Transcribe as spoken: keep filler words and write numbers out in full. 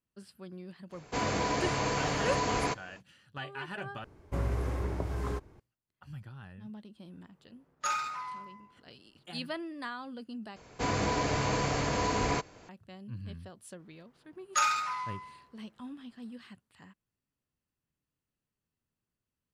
was when you had were like oh I had God. a butt. Oh my God. Nobody can imagine. Telling, like and even now looking back back then, mm-hmm. it felt surreal for me. Like like oh my God, you had that.